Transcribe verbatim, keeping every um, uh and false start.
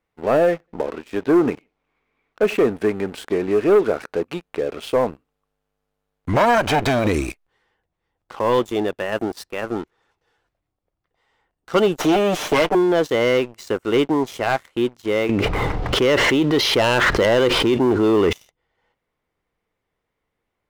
Lai, morge duni. A shen vingem skelie rilgachta gikker son. Morge duni. Called in a baden skeven. Connie G shedden as eggs, of leden shach hid jeg, keer feed the shacht erg hidden hoolish.